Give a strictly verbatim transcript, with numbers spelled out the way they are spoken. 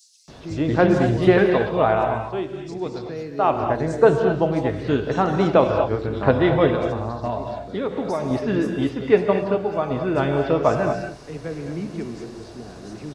已经开始领先走出来了，所以如果整个大盘改天更顺风一点，是，哎，它的力道就是肯定会的哦，因为不管你是你是电动车，不管你是燃油车，反正。